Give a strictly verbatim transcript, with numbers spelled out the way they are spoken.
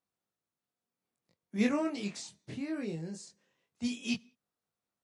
We don't experience the